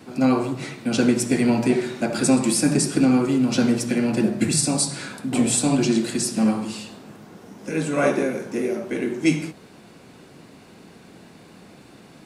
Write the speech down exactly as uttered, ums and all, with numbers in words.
dans leur vie, ils n'ont jamais expérimenté la présence du Saint-Esprit dans leur vie, ils n'ont jamais expérimenté la puissance du sang de Jésus-Christ dans leur vie. That is why they are very weak.